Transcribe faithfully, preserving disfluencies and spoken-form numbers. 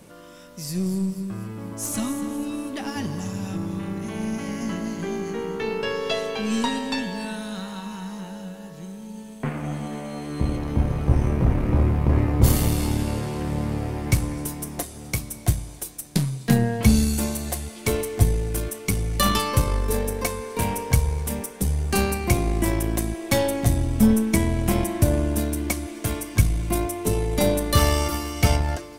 Dù sống đã làm em nghiêng ngả vì